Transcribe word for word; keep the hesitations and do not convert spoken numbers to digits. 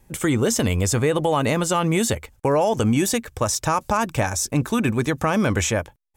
Ad-free listening is available on Amazon Music for all the music plus top podcasts included with your Prime membership.